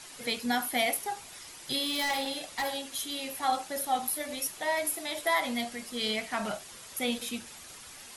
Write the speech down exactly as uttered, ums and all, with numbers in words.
feito na festa. E aí a gente fala com o pessoal do serviço para eles também ajudarem, né? Porque acaba, se a gente